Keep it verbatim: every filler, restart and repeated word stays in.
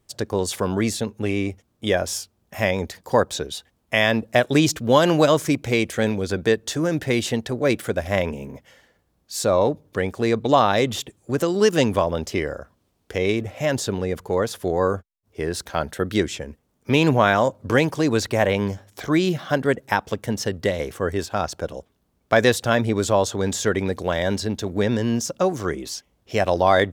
testicles from recently, yes, hanged corpses. And at least one wealthy patron was a bit too impatient to wait for the hanging. So Brinkley obliged with a living volunteer, paid handsomely, of course, for his contribution. Meanwhile, Brinkley was getting three hundred applicants a day for his hospital. By this time, he was also inserting the glands into women's ovaries. He had a large